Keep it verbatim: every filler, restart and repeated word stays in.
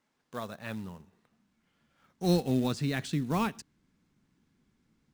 brother Amnon? Or, or was he actually right?